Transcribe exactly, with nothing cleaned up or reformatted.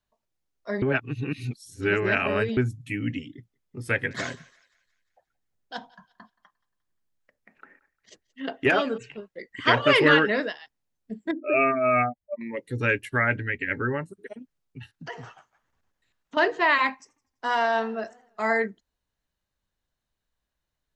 Are you Zoom out. Zoom out. Like this duty the second time. Yeah. Oh, that's perfect. How did I not know that? uh, because I tried to make everyone forget. Fun fact, um, our